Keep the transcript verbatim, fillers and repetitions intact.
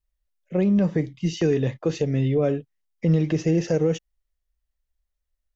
Reino ficticio de la Escocia medieval en el que se desarrolla